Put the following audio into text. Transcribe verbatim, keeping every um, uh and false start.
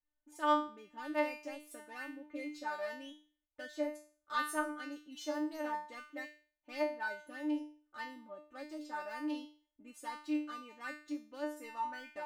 मेघालयाच्या सगळ्या मुखेल शारांनी तसेच आसाम आणि ईशान्य राज्यातल्या हेर राजधानी आणि महत्वाच्या शारांनी दिसाची आणि रातची बस सेवा मेळटा।